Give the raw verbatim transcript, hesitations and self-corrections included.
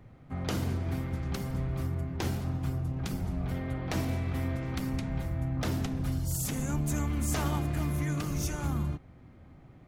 Symptoms of confusion.